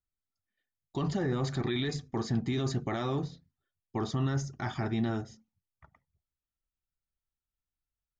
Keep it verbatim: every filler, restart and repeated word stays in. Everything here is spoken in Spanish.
Consta de dos carriles por sentido separados por zonas ajardinadas.